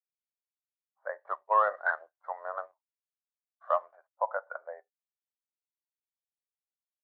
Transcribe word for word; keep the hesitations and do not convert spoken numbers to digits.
They took Urim and Thummim from his pocket and they